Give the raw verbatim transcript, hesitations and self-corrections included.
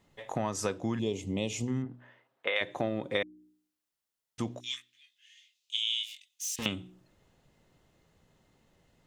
É com as agulhas mesmo, é com é do corpo, sim.